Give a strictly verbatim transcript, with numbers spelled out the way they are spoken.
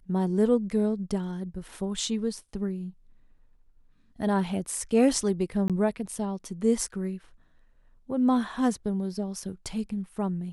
My little girl died before she was three, and I had scarcely become reconciled to this grief when my husband was also taken from me.